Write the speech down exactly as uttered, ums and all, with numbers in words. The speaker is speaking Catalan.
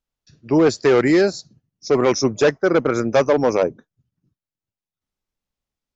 Dues teories sobre el subjecte representat al mosaic.